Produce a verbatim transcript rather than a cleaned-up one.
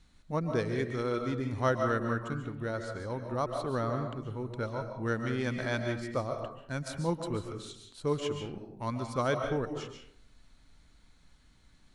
One day, the leading hardware merchant of Grassvale drops around to the hotel where me and Andy stopped and smokes with us, sociable, on the side porch.